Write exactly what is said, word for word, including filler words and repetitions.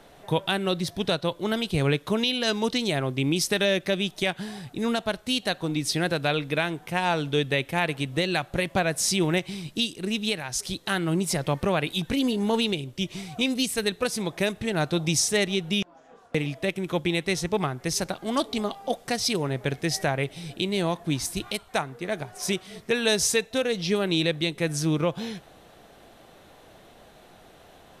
hanno disputato un amichevole con il Mutignano di mister Cavicchia in una partita condizionata dal gran caldo e dai carichi della preparazione. I rivieraschi hanno iniziato a provare i primi movimenti in vista del prossimo campionato di Serie D. Per il tecnico pinetese Pomante è stata un'ottima occasione per testare i neoacquisti e tanti ragazzi del settore giovanile biancazzurro.